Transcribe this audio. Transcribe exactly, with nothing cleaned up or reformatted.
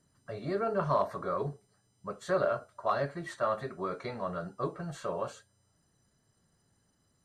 A year and a half ago, Mozilla quietly started working on an open source